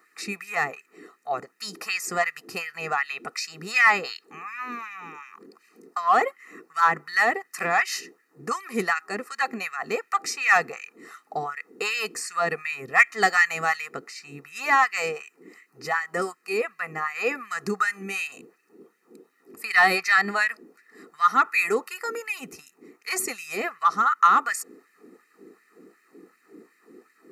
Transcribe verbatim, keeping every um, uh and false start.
पक्षी भी आए और तीखे स्वर बिखेरने वाले पक्षी भी आए। और वार्बलर, थ्रश, दुम हिलाकर फुदकने वाले पक्षी आ गए और एक स्वर में रट लगाने वाले पक्षी भी आ गए जादव के बनाए मधुबन में। फिर आए जानवर। वहां पेड़ों की कमी नहीं थी, इसलिए वहां आ बस